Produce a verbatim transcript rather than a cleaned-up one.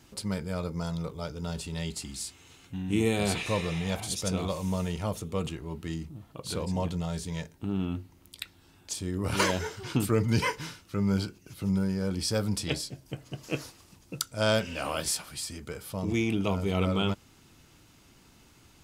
To make the Isle of Man look like the nineteen eighties. Mm. Yeah. That's a problem. You have to spend a lot of money. Half the budget will be Updating sort of modernising it, it mm. to uh, yeah. from the from the from the early seventies. uh, no, it's obviously a bit of fun. We love uh, the Isle of Man.